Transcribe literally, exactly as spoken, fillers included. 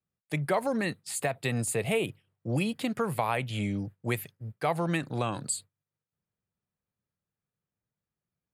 the government stepped in and said, hey, we can provide you with government loans.